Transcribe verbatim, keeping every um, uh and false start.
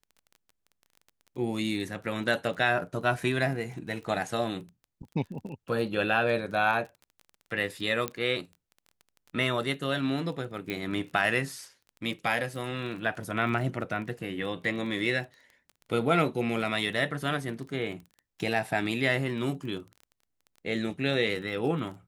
Uy, esa pregunta toca, toca fibras de- del corazón. Pues yo la verdad prefiero que me odie todo el mundo, pues porque mis padres, mis padres son las personas más importantes que yo tengo en mi vida. Pues bueno, como la mayoría de personas, siento que, que la familia es el núcleo, el núcleo de, de uno.